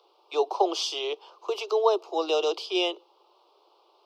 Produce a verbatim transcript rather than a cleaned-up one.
有空时会去跟外婆聊聊天。